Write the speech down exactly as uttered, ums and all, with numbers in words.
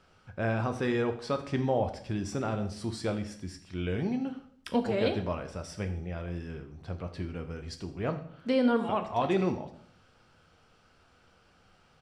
Han säger också att klimatkrisen är en socialistisk lögn. Okay. Och att det bara är så här svängningar i temperatur över historien. Det är normalt. Ja, det är normalt.